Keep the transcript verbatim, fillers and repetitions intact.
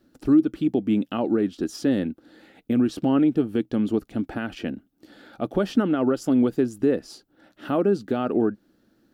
through the people being outraged at sin, and responding to victims with compassion. A question I'm now wrestling with is this: how does God or